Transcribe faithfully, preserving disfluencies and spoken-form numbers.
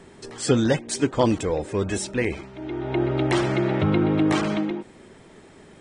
Select the contour for display.